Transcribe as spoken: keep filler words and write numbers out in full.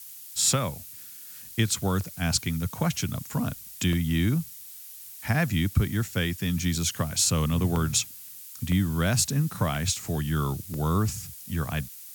So, it's worth asking the question up front. Do you, have you put your faith in Jesus Christ? So, in other words, do you rest in Christ for your worth, your